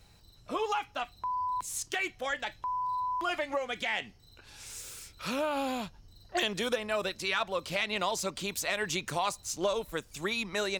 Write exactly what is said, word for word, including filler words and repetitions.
Who left the skateboard in the living room again? And do they know that Diablo Canyon also keeps energy costs low for three million